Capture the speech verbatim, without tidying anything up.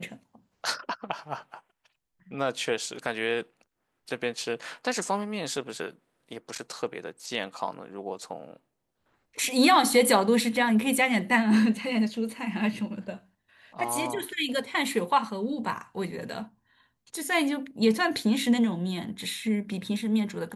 成了。那确实感觉这边吃，但是方便面是不是也不是特别的健康呢？如果从是营养学角度是这样，你可以加点蛋啊，加点蔬菜啊什么的。它其实就啊，算一个碳水化合物吧，我觉得，就算就也算平时那种面，只是比平时面煮的